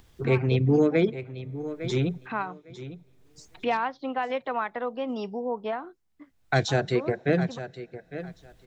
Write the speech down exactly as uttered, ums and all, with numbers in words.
एक नींबू हो गई, एक नींबू हो गई जी। हाँ। जी। प्याज निकाले, टमाटर हो गया, नींबू हो गया। अच्छा अब ठीक है, फिर? अच्छा ठीक है, फिर?